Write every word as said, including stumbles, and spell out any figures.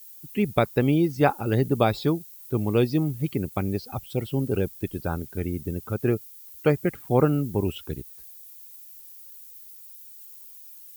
تُہۍ بدتمیز یا علیحدٕ باسیٚو تہٕ مُلٲزِم ہٮ۪کہِ نہٕ پنٛنِس افسر سُنٛد رٲبطٕچ زانٛکٲری دِنہٕ خٲطرٕ تۄہہِ پٮ۪ٹھ فوراً بھروسہٕ کٔرِتھ۔